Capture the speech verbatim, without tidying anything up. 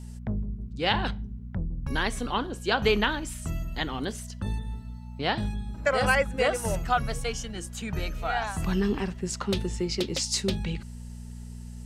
Yeah. Nice and honest. Yeah, they're nice and honest. Yeah. This, this conversation is too big for yeah. us. Bonang Arthur's conversation is too big.